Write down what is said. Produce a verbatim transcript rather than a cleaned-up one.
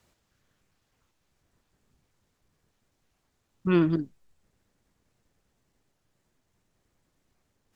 হুম হুম।